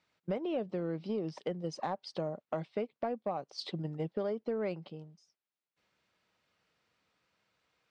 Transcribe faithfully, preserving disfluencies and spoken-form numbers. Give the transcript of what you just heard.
Many of the reviews in this app store are faked by bots to manipulate the rankings.